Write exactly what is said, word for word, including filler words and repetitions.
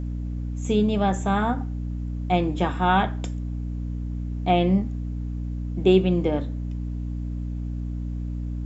Srinivasa and Jahat and Devinder.